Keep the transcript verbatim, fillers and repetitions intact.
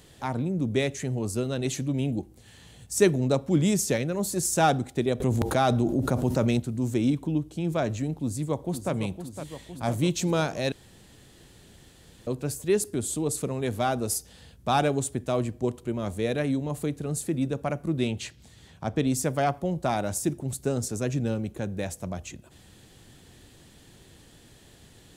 Arlindo Bétio, em Rosana, neste domingo. Segundo a polícia, ainda não se sabe o que teria provocado o capotamento do veículo, que invadiu inclusive o acostamento. A vítima era... Outras três pessoas foram levadas para o hospital de Porto Primavera e uma foi transferida para Prudente. A perícia vai apontar as circunstâncias, a dinâmica desta batida.